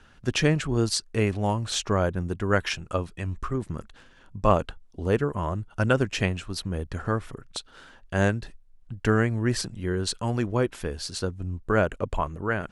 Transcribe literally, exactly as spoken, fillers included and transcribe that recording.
The change was a long stride in the direction of improvement, but later on another change was made to Herefords, and during recent years only white faces have been bred upon the ranch.